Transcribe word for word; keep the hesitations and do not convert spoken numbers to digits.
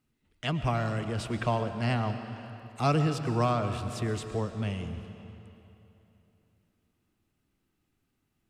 Empire, I guess we call it now, out of his garage in Searsport, Maine.